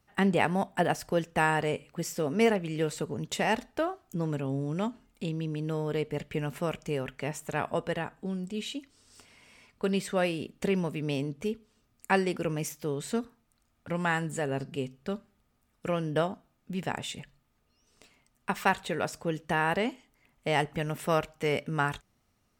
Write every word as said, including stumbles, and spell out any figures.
Andiamo ad ascoltare questo meraviglioso concerto numero uno in Mi minore per pianoforte e orchestra opera undici con i suoi tre movimenti: allegro maestoso, romanza larghetto, rondò vivace. A farcelo ascoltare è al pianoforte Martin